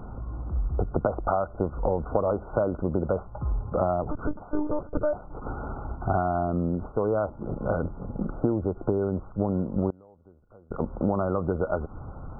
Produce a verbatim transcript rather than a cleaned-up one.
the, the best parts of, of what I felt would be the best, uh, would suit us the best. Um, so yeah, uh, huge experience. One we loved as, as one I loved as, as